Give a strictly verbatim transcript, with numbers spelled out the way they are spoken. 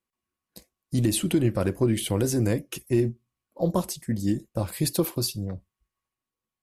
Il est soutenu par les productions Lazenec et en particulier par Christophe Rossignon.